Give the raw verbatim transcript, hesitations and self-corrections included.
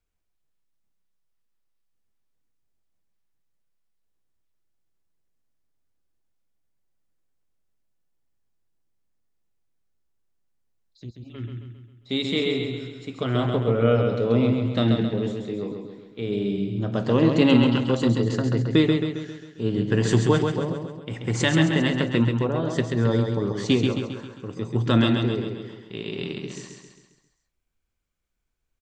Sí, sí, sí, sí, sí conozco por hablar de la Patagonia, justamente por eso te digo, eh, la Patagonia tiene muchas cosas interesantes, pero el presupuesto, especialmente en esta temporada, se te va a ir por los cielos, porque justamente eh,